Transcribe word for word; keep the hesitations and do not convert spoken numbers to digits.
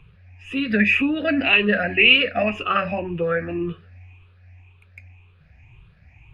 Sie durchfuhren eine Allee aus Ahornbäumen.